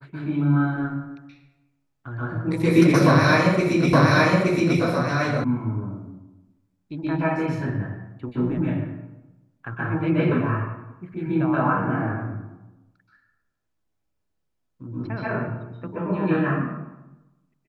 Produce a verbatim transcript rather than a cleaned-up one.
phim à, cái phim gì có giọng hai ấy, cái phim gì có hai ấy, cái phim gì có giọng hai rồi. Incantation à, chú chú biết miệng. À, à cái đấy là cái phim đó là chắc là tôi cũng không nhớ lắm.